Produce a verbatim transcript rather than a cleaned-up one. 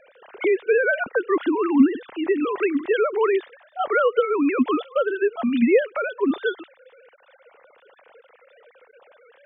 que esperará hasta el próximo lunes y de los veinte labores habrá otra reunión con los padres de familia para conocer sus